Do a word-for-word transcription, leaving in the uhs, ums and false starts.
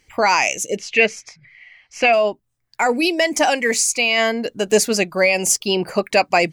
prize. It's just, so are we meant to understand that this was a grand scheme cooked up by